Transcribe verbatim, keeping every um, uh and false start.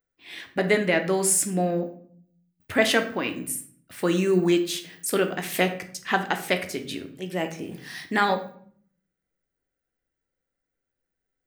But then there are those small pressure points for you which sort of affect have affected you. Exactly. Now,